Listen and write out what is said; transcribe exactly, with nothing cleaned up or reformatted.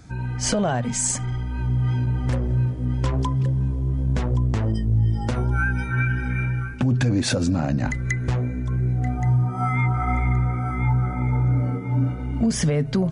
Solaris. Putevi saznanja. U svetu